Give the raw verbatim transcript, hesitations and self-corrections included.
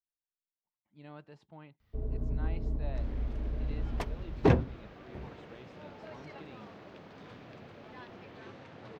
you know, at this point, it's nice that it is really becoming a three-horse race, though. Sloan's getting